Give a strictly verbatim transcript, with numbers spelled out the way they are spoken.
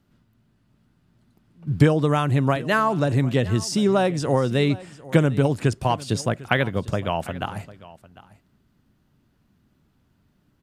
build around him right now, let him get his sea legs, or are they going to build because Pop's just like, I got to go play golf and die?